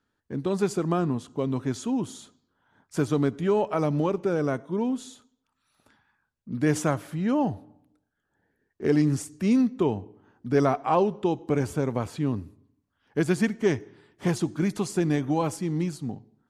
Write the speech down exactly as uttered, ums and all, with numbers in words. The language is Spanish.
Entonces, hermanos, cuando Jesús se sometió a la muerte de la cruz, desafió el instinto de la autopreservación. Es decir, que Jesucristo se negó a sí mismo.